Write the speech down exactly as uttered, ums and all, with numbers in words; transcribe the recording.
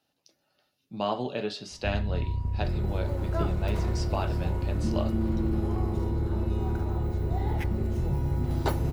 Marvel editor Stan Lee had him work with the Amazing Spider-Man penciler.